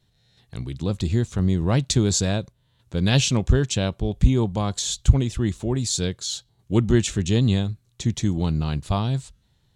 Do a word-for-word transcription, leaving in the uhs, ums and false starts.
And we'd love to hear from you. Write to us at the National Prayer Chapel, P O. Box twenty-three forty-six, Woodbridge, Virginia, two two one nine five.